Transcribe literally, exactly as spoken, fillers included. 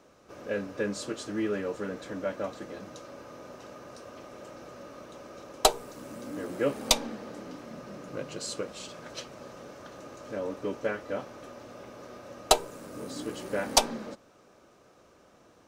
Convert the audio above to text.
and then switch the relay over and then turn back off again. There we go. That just switched. Now we'll go back up. We'll switch back.